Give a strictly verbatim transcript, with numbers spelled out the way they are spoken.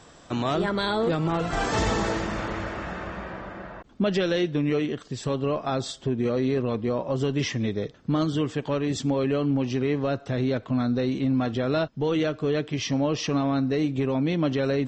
یمال یمال یمال مجله دنیای اقتصاد را از استودیوهای رادیو آزادی شنیده. من ذوالفقار اسماعیلیان مجری و تهیه کننده این مجله با یک و یک شما شنونده گرامی مجله